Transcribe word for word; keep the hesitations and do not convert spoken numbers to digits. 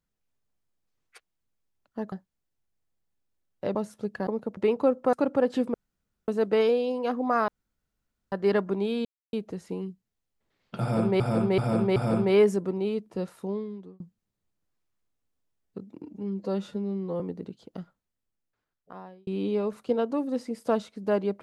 Agora, eu posso explicar como que é bem corpo- corporativo, mas é bem arrumado, cadeira bonita, assim, a, Aham, me- a, aham, me- a aham, me- a aham. mesa bonita, fundo. Eu não tô achando o nome dele aqui. Ah. Aí eu fiquei na dúvida, assim, se tu acha que daria